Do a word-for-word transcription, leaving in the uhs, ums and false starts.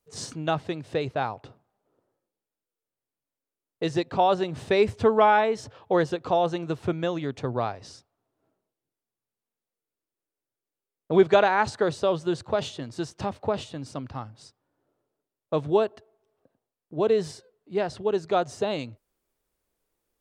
snuffing faith out? Is it causing faith to rise, or is it causing the familiar to rise? And we've got to ask ourselves those questions, these tough questions sometimes, of what, what is, yes, what is God saying?